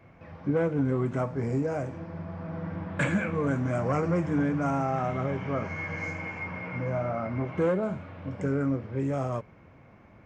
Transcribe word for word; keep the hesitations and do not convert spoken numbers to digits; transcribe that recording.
Tirare le utape hei mea walmeti nei na na hei mea notera, notera no hei